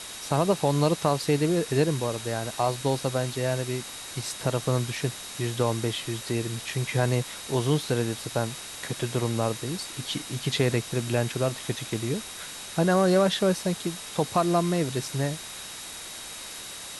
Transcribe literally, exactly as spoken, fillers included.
Sana da fonları tavsiye edebilir, ederim bu arada yani. Az da olsa bence yani bir hisse tarafını düşün. yüzde on beş, yüzde yirmi. Çünkü hani uzun süredir zaten kötü durumlardayız. İki, iki çeyrektir bilançolar da kötü geliyor. Hani ama yavaş yavaş sanki toparlanma evresine